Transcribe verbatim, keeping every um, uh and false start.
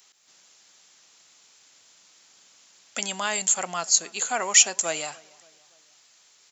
понимаю информацию и хорошая твоя